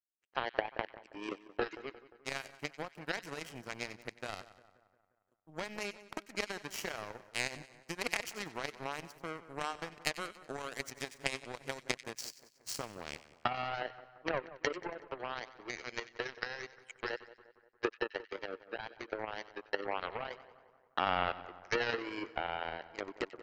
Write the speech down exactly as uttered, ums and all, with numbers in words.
Uh, yeah, well, congratulations on getting picked up. When they put together the show, and do they actually write lines for Robin ever, or is it just, hey, well, he'll get this some way? Uh, no, they write the lines. We, I mean, they're very strict, specific. They know exactly the lines that they want to write. Um, it's very, uh, you know, we get the